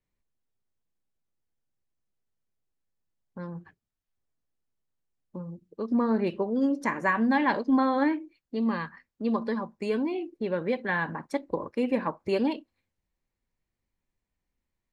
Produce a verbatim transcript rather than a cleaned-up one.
Ờ, ừ. Ước mơ thì cũng chả dám nói là ước mơ ấy, nhưng mà nhưng mà tôi học tiếng ấy thì bà biết là bản chất của cái việc học tiếng ấy